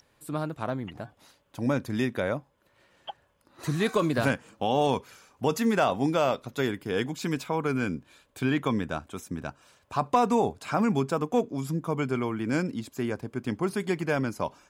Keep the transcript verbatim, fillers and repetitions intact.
쓰면 하는 바람입니다. 정말 들릴까요? 들릴 겁니다. 네. 어, 멋집니다. 뭔가 갑자기 이렇게 애국심이 차오르는 들릴 겁니다. 좋습니다. 바빠도 잠을 못 자도 꼭 우승컵을 들어올리는 이십 세 이하 대표팀 볼수 있길 기대하면서